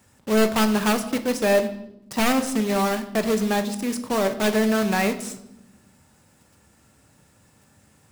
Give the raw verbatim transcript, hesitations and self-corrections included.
Whereupon the housekeeper said, "Tell us, Signor, at His Majesty's court are there no knights?"